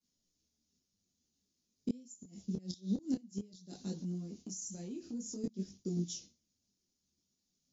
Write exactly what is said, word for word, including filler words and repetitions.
Песня «Я живу, надежда одной» из своих высоких туч.